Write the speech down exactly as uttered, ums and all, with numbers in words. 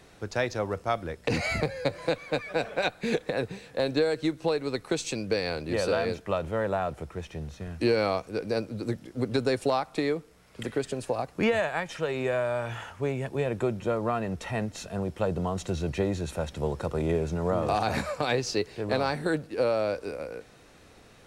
Potato Republic. and, and Derek, you played with a Christian band, you yeah, say. Lamb's Blood, very loud for Christians, yeah. Yeah, and the, the, did they flock to you? Did the Christians flock? Well, yeah, actually, uh, we, we had a good uh, run in tents, and we played the Monsters of Jesus Festival a couple of years in a row. I, I see. And I heard... Uh, uh,